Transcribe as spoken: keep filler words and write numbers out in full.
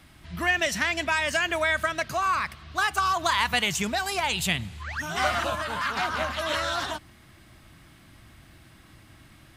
Grim is hanging by his underwear from the clock. Let's all laugh at his humiliation.